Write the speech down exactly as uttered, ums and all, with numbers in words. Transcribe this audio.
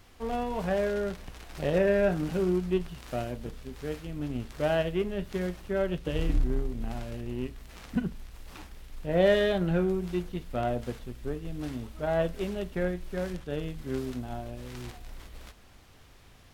Hello, Harry. And who did you spy but the Christian and his bride in the churchyard of Savior night? And who did you spy but the Christian and his bride in the churchyard of Savior night?